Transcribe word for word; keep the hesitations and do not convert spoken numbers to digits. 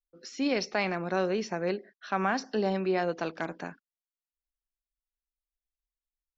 sí está enamorado de Isabel, jamás le ha enviado tal carta.